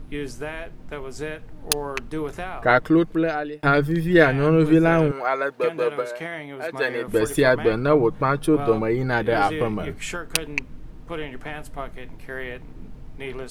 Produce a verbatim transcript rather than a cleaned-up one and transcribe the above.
use that, that was it, or do without. Ka Claude ple ali avivia no no vila un alagbaba. Ajani besi agbe na wo pancho do mayina da apama. You sure couldn't put it in your pants pocket and carry it needless.